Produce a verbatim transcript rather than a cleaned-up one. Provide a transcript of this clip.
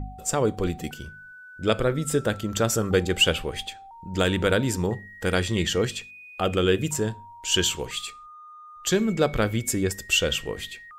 całej polityki. Dla prawicy takim czasem będzie przeszłość, dla liberalizmu teraźniejszość, a dla lewicy przyszłość. Czym dla prawicy jest przeszłość?